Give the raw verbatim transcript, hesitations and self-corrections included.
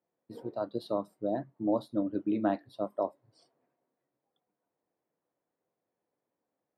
As with other software, most notably Microsoft Office.